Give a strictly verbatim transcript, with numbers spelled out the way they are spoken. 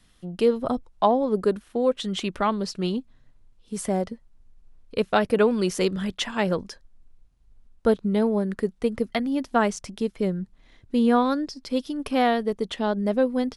give up all the good fortune she promised me," he said, "if I could only save my child." But no one could think of any advice to give him, beyond taking care that the child never went